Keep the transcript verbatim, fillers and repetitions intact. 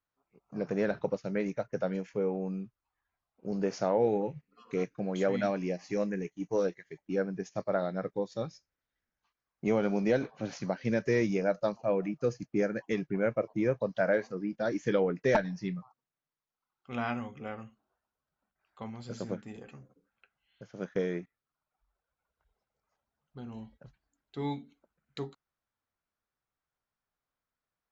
La tenía las Copas Américas, que también fue un, un desahogo, que es como ya una Sí, validación del equipo de que efectivamente está para ganar cosas. Y bueno, el Mundial, pues imagínate llegar tan favoritos y pierde el primer partido contra Arabia Saudita y se lo voltean encima. claro, claro. ¿Cómo se Eso fue, sintieron? eso fue heavy. Bueno, tú, tú